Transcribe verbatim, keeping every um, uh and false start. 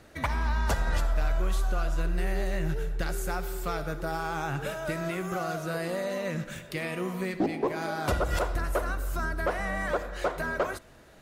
Tá gostosa, né? Tá safada, tá tenebrosa, é. Quero ver pegar. Tá safada, né? Tá gostosa.